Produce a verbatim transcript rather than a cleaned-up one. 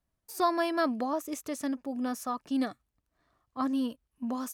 समयमा bus station पुग्न सकिनँ अनि बस